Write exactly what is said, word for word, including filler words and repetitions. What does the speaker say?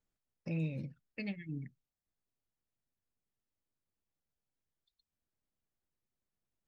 เออเป็นยังไงอะ